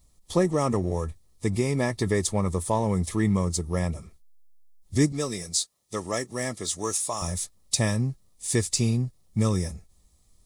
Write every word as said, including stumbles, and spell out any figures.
Playground Award, the game activates one of the following three modes at random. Big Millions, the right ramp is worth five, ten, fifteen million.